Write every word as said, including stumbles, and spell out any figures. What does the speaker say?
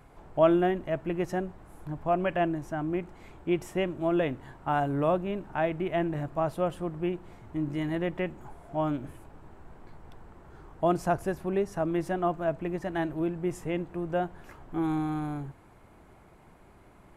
online application format and submit it same online. Uh, login I D and password should be generated on on successfully submission of application and will be sent to the uh,